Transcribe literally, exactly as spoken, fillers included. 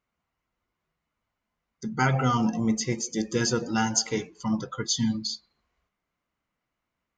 The background imitates the desert landscape from the cartoons.